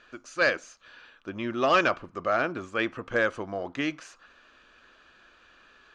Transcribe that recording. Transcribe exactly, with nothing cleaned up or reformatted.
success. The new lineup of the band, as they prepare for more gigs,